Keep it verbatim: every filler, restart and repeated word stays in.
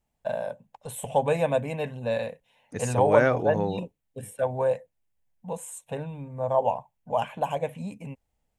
آه، الصحوبية ما بين ال- اللي هو السواق وهو. المغني والسواق. بص، فيلم روعة، وأحلى حاجة فيه